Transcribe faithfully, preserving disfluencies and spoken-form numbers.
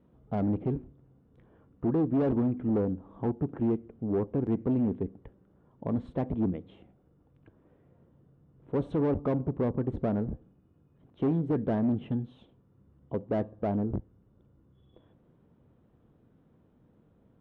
I am Nikhil. Today we are going to learn how to create water rippling effect on a static image. First of all, come to Properties panel, change the dimensions of that panel.